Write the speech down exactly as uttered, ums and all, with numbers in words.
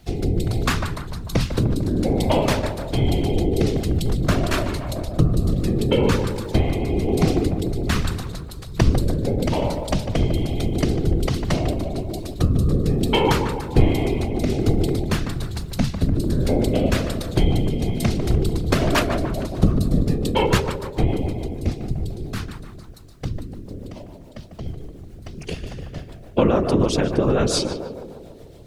Hola a todos y a todas.